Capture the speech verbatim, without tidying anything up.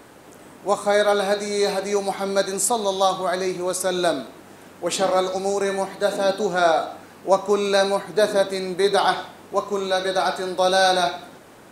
وخير الهدي هدي محمد صلى الله عليه وسلم وشر الأمور محدثاتها وكل محدثة بدعة وكل بدعة ضلالة